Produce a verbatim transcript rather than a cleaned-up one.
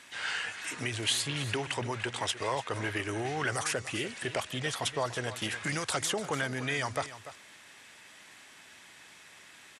Mais aussi d'autres modes de transport comme le vélo, la marche à pied, fait partie des transports alternatifs. Une autre action qu'on a menée en partie